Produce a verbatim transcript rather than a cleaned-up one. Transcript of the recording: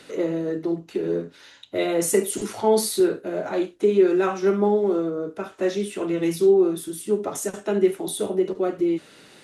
Euh, donc, euh, euh, cette souffrance euh, a été largement euh, partagée sur les réseaux euh, sociaux par certains défenseurs des droits des